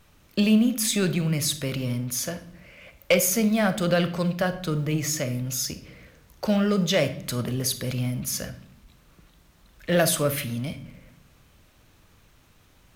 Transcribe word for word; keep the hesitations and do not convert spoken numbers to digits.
L'inizio di un'esperienza è segnato dal contatto dei sensi con l'oggetto dell'esperienza. La sua fine